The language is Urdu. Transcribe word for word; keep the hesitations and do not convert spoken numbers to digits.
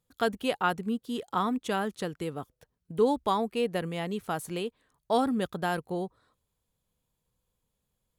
قد کے آدمی کی عام چال چلتے وقت دو پاؤں کے درمیانی فاصلے اور مقدار کو